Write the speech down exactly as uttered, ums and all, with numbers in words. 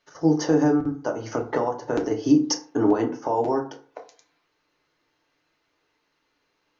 to him that he forgot about the heat and went forward.